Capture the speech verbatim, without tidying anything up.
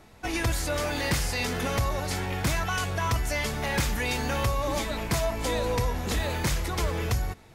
You so listen close, hear my thoughts in every note.